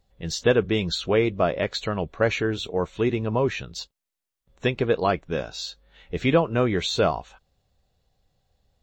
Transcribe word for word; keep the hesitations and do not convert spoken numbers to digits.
instead of being swayed by external pressures or fleeting emotions. Think of it like this. If you don't know yourself,